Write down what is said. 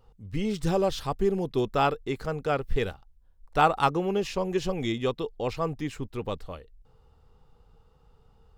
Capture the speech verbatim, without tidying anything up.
বিষঢালা সাপের মতো তার এখানকার ফেরা। তার আগমনের সঙ্গে সঙ্গেই যত অশান্তির সূত্রপাত হয়